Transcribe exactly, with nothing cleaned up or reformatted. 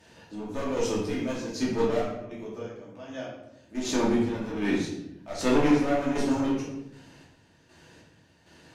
Zbog toga što od tih mjeseci i po dana koliko traje kampanja, vi ćemo biti na televiziji. A sa druge strane nismo mogli čuti.